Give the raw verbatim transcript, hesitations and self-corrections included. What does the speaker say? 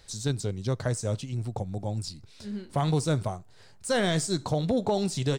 执政者你就开始要去应付恐怖攻击，防不胜防。再来是恐怖攻击的